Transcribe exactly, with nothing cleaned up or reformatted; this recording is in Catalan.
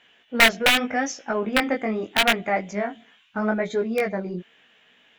Les blanques haurien de tenir avantatge en la majoria de línies.